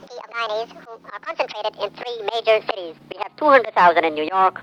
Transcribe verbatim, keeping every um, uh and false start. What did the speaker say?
of nineties who are concentrated in three major cities. We have two hundred thousand in New York,